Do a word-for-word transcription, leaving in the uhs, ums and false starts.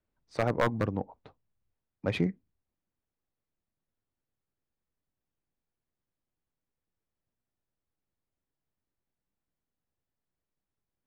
صاحب اكبر نقط. ماشي.